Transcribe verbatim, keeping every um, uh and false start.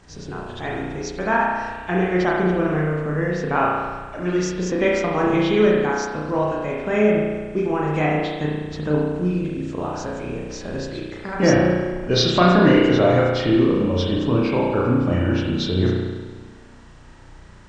This is not the time and place for that. I know you're talking to one of my reporters about really specifics on one issue, and that's the role that they play, and we want to get into the, to the weedy philosophy, so to speak. Absolutely. Yeah, this is fun for me because I have two of the most influential urban planners in the city of